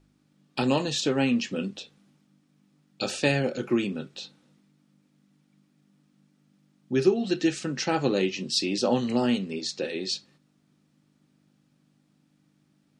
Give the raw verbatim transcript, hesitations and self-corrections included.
An honest arrangement, a fair agreement. With all the different travel agencies online these days,